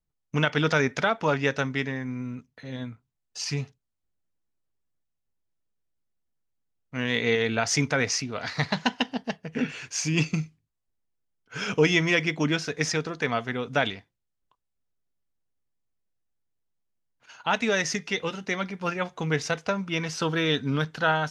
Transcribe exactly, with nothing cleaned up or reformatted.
Una pelota de trapo había también en, en- sí, eh, eh, la cinta adhesiva. Sí. Oye, mira qué curioso ese otro tema, pero dale. Ah, te iba a decir que otro tema que podríamos conversar también es sobre nuestras